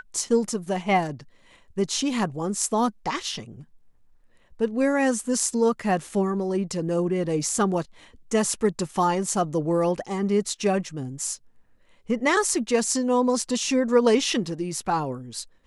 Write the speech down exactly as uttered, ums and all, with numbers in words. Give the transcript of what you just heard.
tilt of the head that she had once thought dashing. But whereas this look had formerly denoted a somewhat desperate defiance of the world and its judgments, it now suggested an almost assured relation to these powers,